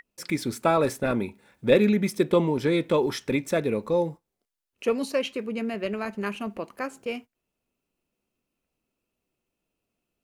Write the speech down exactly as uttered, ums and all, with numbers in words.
sú stále s nami. Verili by ste tomu, že je to už tridsať rokov? Čomu sa ešte budeme venovať v našom podcaste?